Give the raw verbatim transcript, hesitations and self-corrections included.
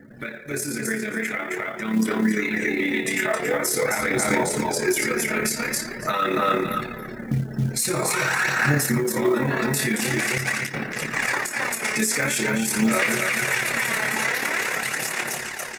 But this is a great every trap trap. Don't don't really need to trap trap. So having small small is really really nice. Um, um so let's move on to discussions of